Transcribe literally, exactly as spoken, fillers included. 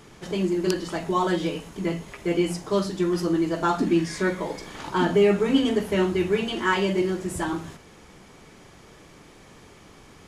things in villages like Walaje that, that is close to Jerusalem and is about to be encircled. Uh, they are bringing in the film, they bring in Aya Deniltisam,